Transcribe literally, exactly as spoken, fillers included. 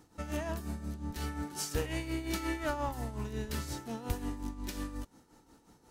Yeah, say all is fine.